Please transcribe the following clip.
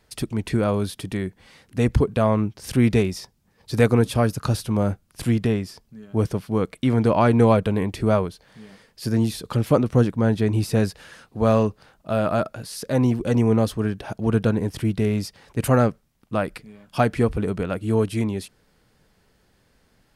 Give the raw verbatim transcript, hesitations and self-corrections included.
It took me two hours to do. They put down three days. So they're going to charge the customer three days yeah. worth of work, even though I know I've done it in two hours. Yeah. So then you confront the project manager and he says, well, uh, any anyone else would have would have done it in three days. They're trying to like yeah. hype you up a little bit, like you're a genius.